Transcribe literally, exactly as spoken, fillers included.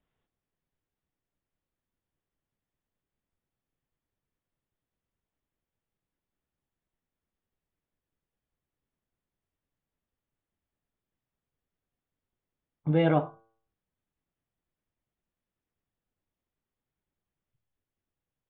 Vero?